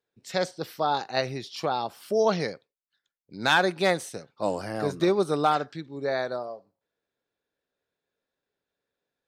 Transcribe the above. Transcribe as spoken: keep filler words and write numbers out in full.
testify at his trial for him, not against him. Oh, hell no. Because there was a lot of people that um,